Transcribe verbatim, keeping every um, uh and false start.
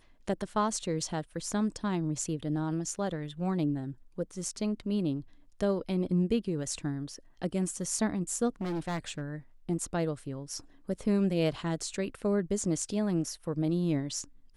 that the Fosters had for some time received anonymous letters warning them, with distinct meaning, though in ambiguous terms, against a certain silk manufacturer in Spitalfields, with whom they had had straightforward business dealings for many years.